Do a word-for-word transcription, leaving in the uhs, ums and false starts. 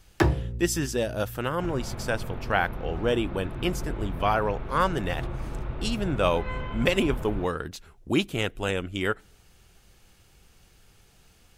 This is a, a phenomenally successful track already, went instantly viral on the net, even though many of the words, we can't play them here,